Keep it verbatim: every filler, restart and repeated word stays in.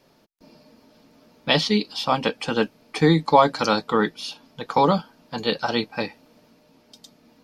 Massey assigned it to the two Guaycura groups, Nakora and the Aripe.